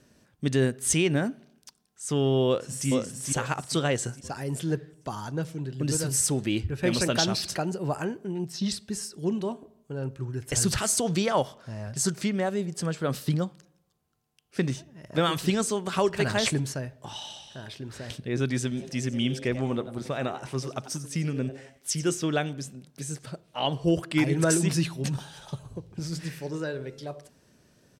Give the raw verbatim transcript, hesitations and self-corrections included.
mit den Zähnen so die, die, die Sache abzureißen. Diese einzelne Bahner von der Lippe. Und es tut so weh, du fängst dann, dann ganz, ganz over an und dann ziehst bis runter und dann blutet es. Es tut fast so weh auch. Ja, ja. Das tut viel mehr weh wie zum Beispiel am Finger. Finde ich. Ja, wenn man am Finger so Haut wegreißt. Kann schlimm sein. Oh. Ja, schlimm sein. Ja, so diese, diese Memes, gell, wo man wo so einer versucht abzuziehen und dann zieht das so lang, bis, bis das Arm hochgeht. Einmal um sich rum. Bis es die Vorderseite wegklappt.